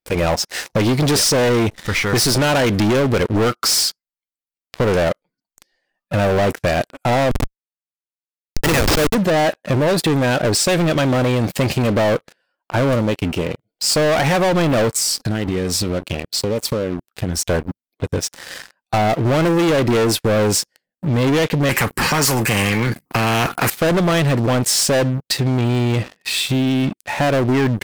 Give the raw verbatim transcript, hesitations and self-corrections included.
something else. Like you can just say, for sure, this is not ideal, but it works. Put it out. And I like that. Um, anyway, so I did that, and while I was doing that, I was saving up my money and thinking about, I want to make a game. So I have all my notes and ideas about games. So that's where I kind of started with this. Uh, one of the ideas was, maybe I could make a puzzle game. Uh, a friend of mine had once said to me she had a weird